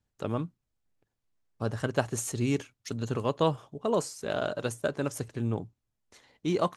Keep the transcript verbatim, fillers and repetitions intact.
تمام. ودخلت تحت السرير وشدت الغطا وخلاص، آه، رستقت نفسك للنوم. ايه